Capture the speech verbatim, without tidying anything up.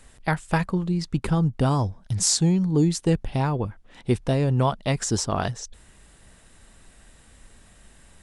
Our faculties become dull and soon lose their power if they are not exercised.